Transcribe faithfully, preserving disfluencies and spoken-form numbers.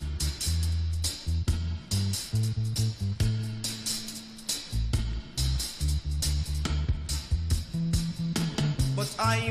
But I